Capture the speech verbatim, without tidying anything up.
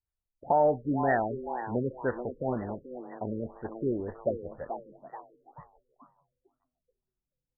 Paul Dumel, Minister for Finance and Minister Superior Secretary.